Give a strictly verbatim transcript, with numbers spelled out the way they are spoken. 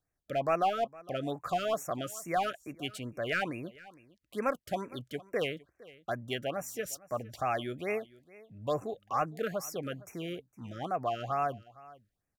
प्रबला प्रमुखा समस्या इति चिन्तयामि। किमर्थम् इत्युक्ते अद्यतनस्य स्पर्धायुगे बहु आग्रहस्य मध्ये मानवाः